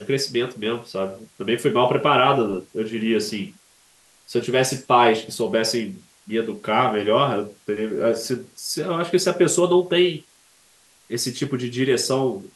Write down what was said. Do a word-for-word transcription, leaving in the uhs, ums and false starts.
crescimento mesmo, sabe? Também fui mal preparado, eu diria assim. Se eu tivesse pais que soubessem me educar melhor, eu, teria, se, se, eu acho que se a pessoa não tem esse tipo de direção